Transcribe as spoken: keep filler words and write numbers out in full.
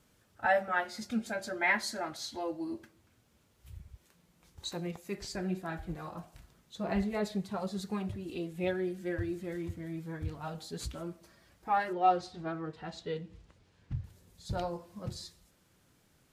I have my system sensor mask set on slow loop. seventy, fixed seventy-five candela. So as you guys can tell, this is going to be a very, very, very, very, very loud system. Probably the loudest I've ever tested. So let's